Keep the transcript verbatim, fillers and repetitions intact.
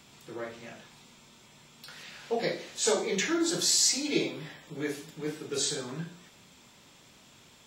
the right hand. Okay, so in terms of seating with, with the bassoon,